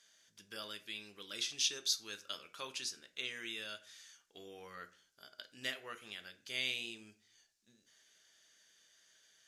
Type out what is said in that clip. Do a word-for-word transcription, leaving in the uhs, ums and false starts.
developing relationships with other coaches in the area, or uh, networking at a game.